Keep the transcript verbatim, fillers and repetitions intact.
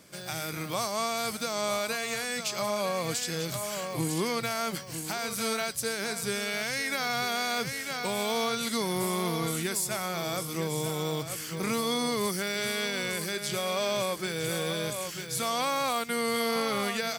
ارباب داره یک عاشق، اونم حضرت زینب، الگوی صبر و روح حجاب، زانوی